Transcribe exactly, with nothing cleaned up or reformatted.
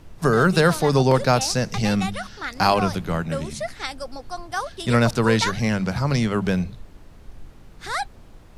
Therefore, the Lord God sent him out of the Garden of Eden. You don't have to raise your hand, but how many of you have ever been